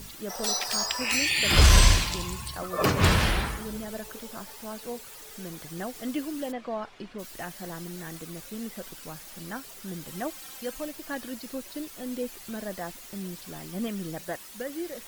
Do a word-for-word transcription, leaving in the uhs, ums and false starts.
የፖለቲካ ትግል በመንግስት የሚጫወቱት የሚያበረክቱት አስተዋጽኦ ምንድነው? እንዲሁም ለነገዋ ኢትዮጵያ ሰላምና አንድነት የሚሰጡት ዋስትና ምንድነው? የፖለቲካ ድርጅቶችን እንዴት መረዳት እንችላለን የሚል ነበር። በዚህ ርዕሰ